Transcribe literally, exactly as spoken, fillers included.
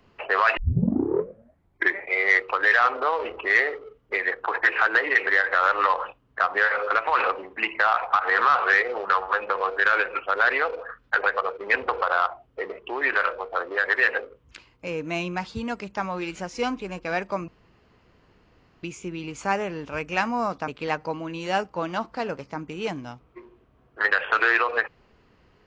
se vaya eh, tolerando y que eh, después de esa ley tendría que haberlos cambiado el escalafón, lo que implica, además de un aumento considerable en su salario, el reconocimiento para el estudio y la responsabilidad que tienen. Eh, me imagino que esta movilización tiene que ver con visibilizar el reclamo, que la comunidad conozca lo que están pidiendo. Mira, yo te digo que